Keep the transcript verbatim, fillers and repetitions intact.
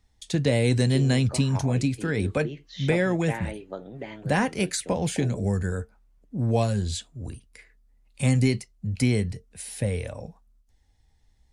today than in nineteen twenty-three, but bear with me. That expulsion order was weak, and it did fail.